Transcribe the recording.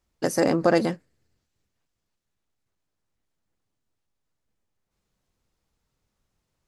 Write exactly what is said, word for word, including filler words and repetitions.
se ven por allá.